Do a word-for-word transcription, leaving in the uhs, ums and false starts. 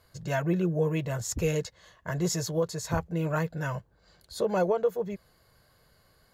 They are really worried and scared, and this is what is happening right now. So my wonderful people,